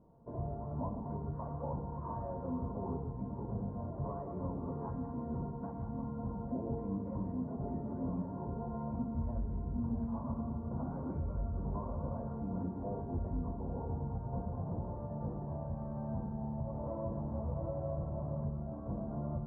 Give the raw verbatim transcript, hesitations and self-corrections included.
Monstrous tripods higher than the tallest people, riding over the pantries and smashing them, walking engines of glittering metal, each carried a human charm, and I realized with horror that I'd seen this awful thing before.